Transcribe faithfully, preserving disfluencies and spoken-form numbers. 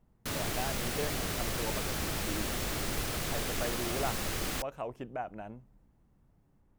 ก่อนหน้านี้เต้นทำตัวปกติดีใครจะไปรู้ล่ะว่าเขาคิดแบบนั้น